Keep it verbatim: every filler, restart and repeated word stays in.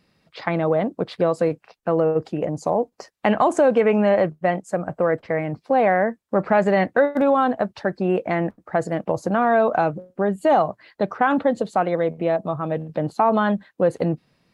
China win, which feels like a low-key insult, and also giving the event some authoritarian flair were President Erdogan of Turkey and President Bolsonaro of Brazil. The Crown Prince of Saudi Arabia, Mohammed bin Salman, was in